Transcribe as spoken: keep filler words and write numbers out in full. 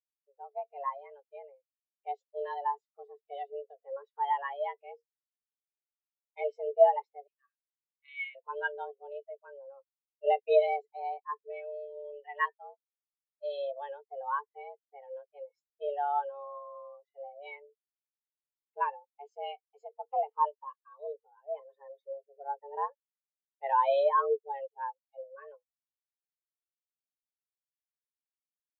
un toque que la I A no tiene, que es una de las cosas que yo siento que más falla la I A, que es el sentido de la estética. Eh, cuando algo es bonito y cuando no. Tú le pides, eh, hazme un relato y bueno, te lo hace, pero no tiene estilo, no se lee bien. Claro, ese, ese toque le falta aún todavía, no sabemos si en el futuro lo tendrá, pero ahí aún puede entrar el humano.